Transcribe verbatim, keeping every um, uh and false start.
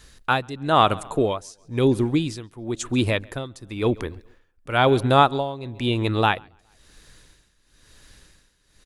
I did not, of course, know the reason for which we had come to the open, but I was not long in being enlightened.